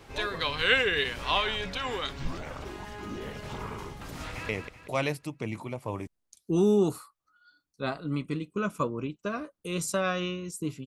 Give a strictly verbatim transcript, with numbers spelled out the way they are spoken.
There we go. Hey, how you doing? Eh, ¿Cuál es tu película favorita? Uf, la, mi película favorita, esa es definitivamente